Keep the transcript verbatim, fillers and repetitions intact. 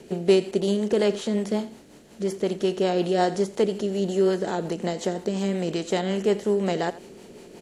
बेहतरीन कलेक्शंस हैं। जिस तरीके के आइडियाज़, जिस तरह की वीडियोस आप देखना चाहते हैं मेरे चैनल के थ्रू मैं ला